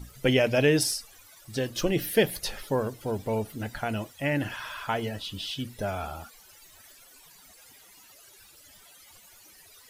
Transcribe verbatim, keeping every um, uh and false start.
But yeah, that is the twenty-fifth for, for both Nakano and Hayashishita.